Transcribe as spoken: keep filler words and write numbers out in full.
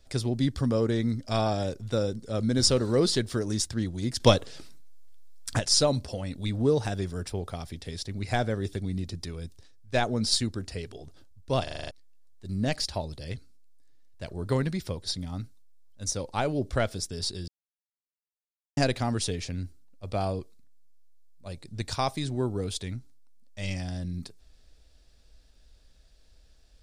because we'll be promoting uh, the uh, Minnesota Roasted for at least three weeks. But at some point, we will have a virtual coffee tasting. We have everything we need to do it. That one's super tabled. But the next holiday that we're going to be focusing on, and so I will preface this, is I had a conversation about like the coffees we're roasting and